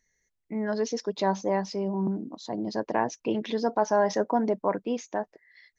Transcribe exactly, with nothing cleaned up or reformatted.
No sé si escuchaste hace unos años atrás que incluso pasaba eso con deportistas.